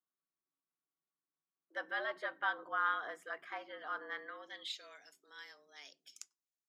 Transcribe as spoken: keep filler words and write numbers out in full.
The village of Bungwahl is located on the northern shore of Myall Lake.